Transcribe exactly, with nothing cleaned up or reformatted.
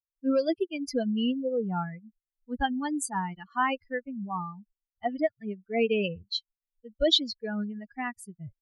We were looking into a mean little yard, with on one side a high curving wall, evidently of great age, with bushes growing in the cracks of it.